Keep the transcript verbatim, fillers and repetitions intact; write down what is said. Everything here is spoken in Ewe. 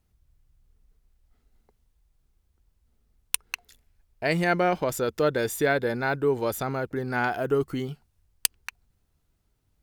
Ehiã be xɔsetɔ ɖe sia ɖe naɖo vɔsamlekpui na eɖokui.